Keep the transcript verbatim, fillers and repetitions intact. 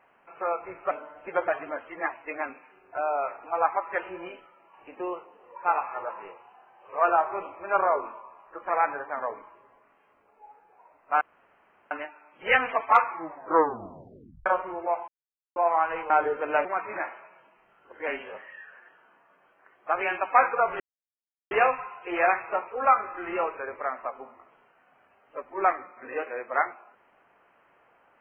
tiba di Madinah dengan uh, melafazkan ini, itu salah kata dia. Walaupun benar rawi, kesalahan dari sang rawi. Yang tepat Rasulullah Shallallahu Alaihi Wasallam Madinah, ketika itu. Tapi yang tepat kata beliau, ialah sepulang beliau dari perang Tabuk. Sepulang beliau dari perang